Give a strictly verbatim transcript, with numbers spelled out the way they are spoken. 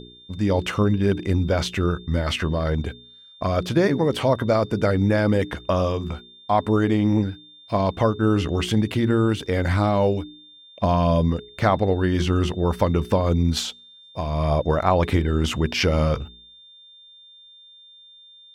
of the Alternative Investor Mastermind. Uh, today, we're going to talk about the dynamic of operating uh, partners or syndicators and how um, capital raisers or fund of funds uh, or allocators, which uh,